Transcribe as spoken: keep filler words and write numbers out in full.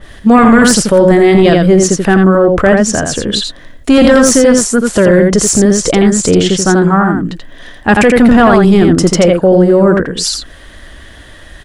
more merciful than any of his ephemeral predecessors. Theodosius the Third dismissed Anastasius unharmed, after compelling him to take holy orders.